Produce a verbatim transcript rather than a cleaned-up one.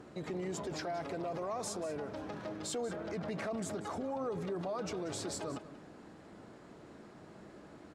you can use to track another oscillator. So it, it becomes the core of your modular system.